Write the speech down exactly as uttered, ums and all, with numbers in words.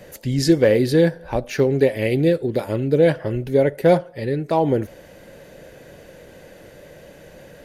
Auf diese Weise hat schon der eine oder andere Handwerker einen Daumen